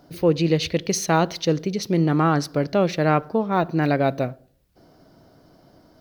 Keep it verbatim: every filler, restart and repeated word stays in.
فوجی لشکر کے ساتھ چلتی جس میں نماز پڑھتا اور شراب کو ہاتھ نہ لگاتا۔